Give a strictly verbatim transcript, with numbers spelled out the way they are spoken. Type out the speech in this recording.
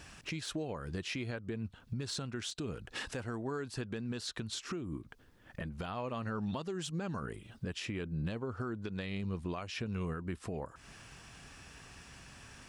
She swore that she had been misunderstood, that her words had been misconstrued, and vowed on her mother's memory that she had never heard the name of Lacheneur before.